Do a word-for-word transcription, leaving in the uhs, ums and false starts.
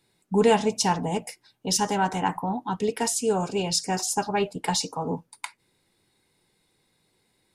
Gure Richardek, esate baterako, aplikazio horri esker zerbait ikasiko du.